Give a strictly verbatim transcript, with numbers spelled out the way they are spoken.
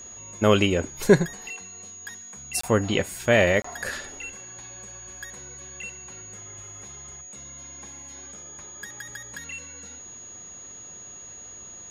No Leon. It's for the effect.